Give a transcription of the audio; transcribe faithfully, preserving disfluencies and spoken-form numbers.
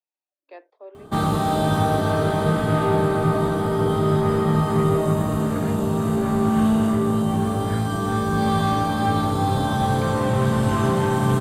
Catholic.